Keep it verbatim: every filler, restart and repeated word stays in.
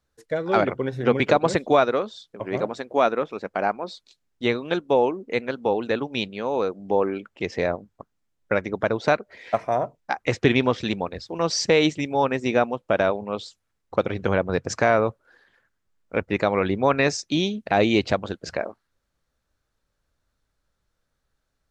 pescado A y le ver, pones en el lo molde picamos en atrás. cuadros, lo Ajá. picamos en cuadros, lo separamos y en el bowl, en el bowl de aluminio o un bowl que sea práctico para usar, Ajá. ah, exprimimos limones, unos seis limones, digamos, para unos cuatrocientos gramos de pescado. Replicamos los limones y ahí echamos el pescado.